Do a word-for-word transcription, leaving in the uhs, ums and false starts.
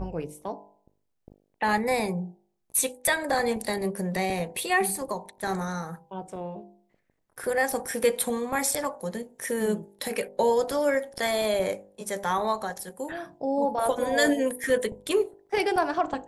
그런 거 있어? 나는 직장 다닐 때는 근데 피할 응, 수가 없잖아. 맞아. 그래서 그게 정말 싫었거든? 응. 그 되게 어두울 때 이제 나와가지고 오, 막 맞아. 걷는 그 느낌? 퇴근하면 하루 다